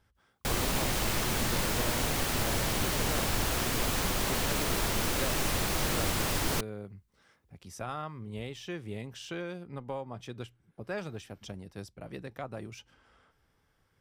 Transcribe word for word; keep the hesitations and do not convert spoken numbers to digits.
Taki sam, mniejszy, większy, no bo macie dość potężne doświadczenie, to jest prawie dekada już.